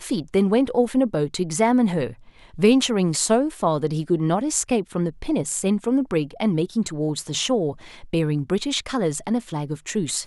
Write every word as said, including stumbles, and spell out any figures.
Lafitte then went off in a boat to examine her, venturing so far that he could not escape from the pinnace sent from the brig and making towards the shore, bearing British colours and a flag of truce.